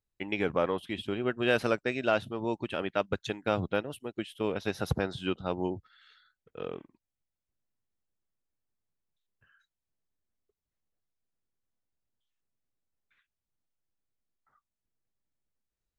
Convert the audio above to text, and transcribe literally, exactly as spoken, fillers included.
नहीं कर पा रहा हूँ उसकी स्टोरी, बट मुझे ऐसा लगता है कि लास्ट में वो कुछ अमिताभ बच्चन का होता है ना उसमें, कुछ तो ऐसे सस्पेंस जो था वो। अ,